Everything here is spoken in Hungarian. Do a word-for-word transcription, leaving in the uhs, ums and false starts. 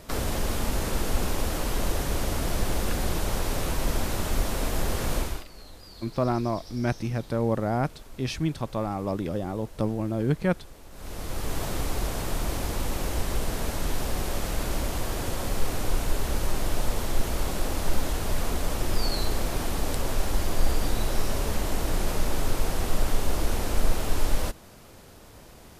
Talán a Meti Heteorrát, és mintha talán Lali ajánlotta volna őket.